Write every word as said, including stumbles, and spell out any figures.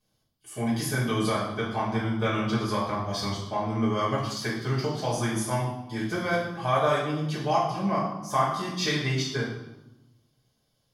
Son iki senede özellikle pandemiden önce de zaten başlamıştı. Pandemiyle beraber sektöre çok fazla insan girdi ve hala eminim ki vardır ama sanki şey değişti.